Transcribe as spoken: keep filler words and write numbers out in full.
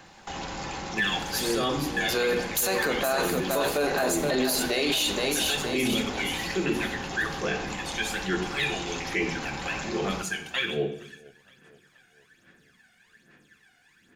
The psychopath often has hallucinations. Maybe you couldn't have a career plan. It's just that your title will change. You'll have the same title.